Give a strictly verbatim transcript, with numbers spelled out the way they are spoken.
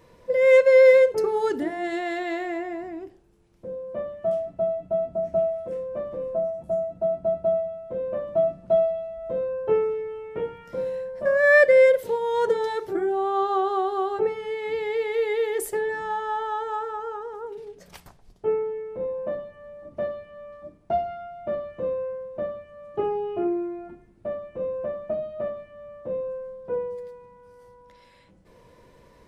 living today. Headed for the promised land.